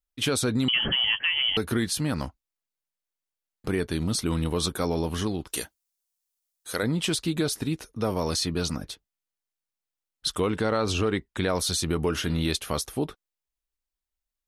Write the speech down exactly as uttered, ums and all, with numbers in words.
Сейчас одним закрыть смену. При этой мысли у него закололо в желудке. Хронический гастрит давал о себе знать. Сколько раз Жорик клялся себе больше не есть фастфуд,